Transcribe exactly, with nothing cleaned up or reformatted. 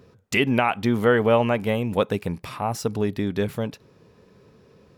did not do very well in that game, what they can possibly do different.